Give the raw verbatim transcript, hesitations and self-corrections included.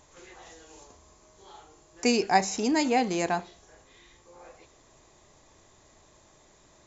ты афина я лера